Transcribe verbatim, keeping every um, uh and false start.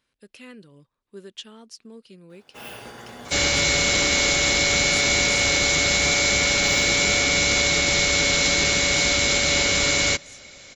A candle with a charred smoking wick.